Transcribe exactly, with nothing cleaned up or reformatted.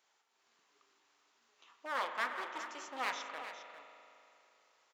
ой какой ты стесняшка